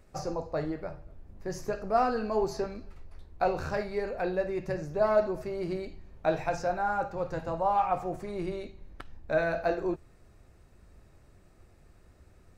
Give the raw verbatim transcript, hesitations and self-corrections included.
الطيبة في استقبال الموسم الخير الذي تزداد فيه الحسنات وتتضاعف فيه الأجور.